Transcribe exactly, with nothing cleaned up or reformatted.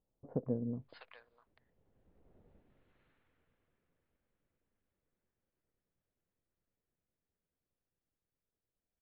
Hatırlıyorum ben.